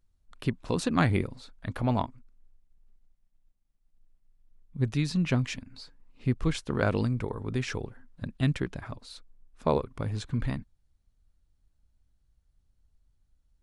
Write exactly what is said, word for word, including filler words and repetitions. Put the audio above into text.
Keep close at my heels and come along." With these injunctions, he pushed the rattling door with his shoulder and entered the house, followed by his companion.